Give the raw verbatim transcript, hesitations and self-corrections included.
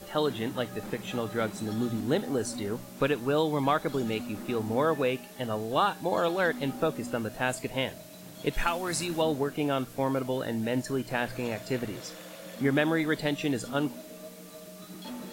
intelligent like the fictional drugs in the movie Limitless do, but it will remarkably make you feel more awake and a lot more alert and focused on the task at hand. It powers you while working on formidable and mentally tasking activities. Your memory retention is un-